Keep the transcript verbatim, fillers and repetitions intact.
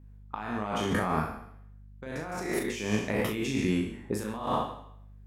I'm Rajan Khan. Fantastic Fiction at K G B is a mob